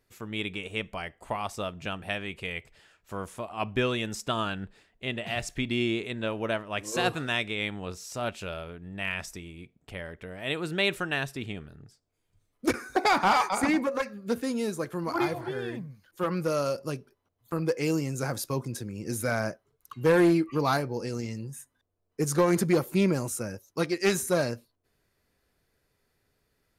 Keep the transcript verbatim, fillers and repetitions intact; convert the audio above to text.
for me to get hit by cross up jump heavy kick for a billion stun into S P D, into whatever. Like, Ugh. Seth in that game was such a nasty character, and it was made for nasty humans. See, but like the thing is, like from what, what I've heard from the like from the aliens that have spoken to me, is that very reliable aliens, it's going to be a female Seth. Like, it is Seth.